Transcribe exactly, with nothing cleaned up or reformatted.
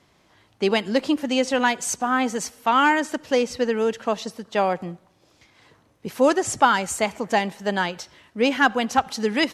They went looking for the Israelite spies as far as the place where the road crosses the Jordan. Before the spies settled down for the night, Rahab went up to the roof